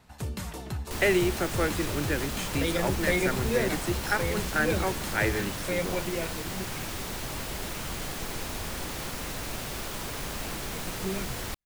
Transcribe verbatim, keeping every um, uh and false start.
Ellie verfolgt den Unterricht stets aufmerksam und meldet sich ab und an auch freiwillig zu Wort.